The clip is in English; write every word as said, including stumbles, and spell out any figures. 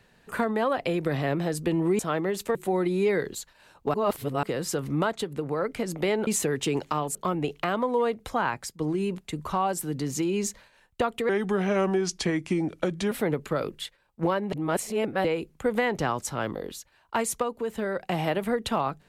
Carmela Abraham has been Alzheimer's for forty years, while the focus of much of the work has been researching on the amyloid plaques believed to cause the disease. Doctor Abraham is taking a different approach, one that must prevent Alzheimer's. I spoke with her ahead of her talk